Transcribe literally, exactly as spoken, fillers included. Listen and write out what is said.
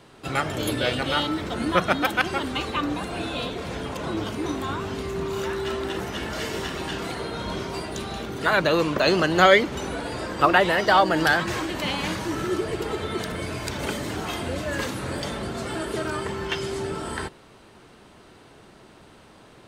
Năm người về năm năm. Tụng nó tụng nó với mình mấy trăm đó cái gì? Không lẫn mình đó. Nó là tự tự mình thôi. Còn đây là nó cho mình mà.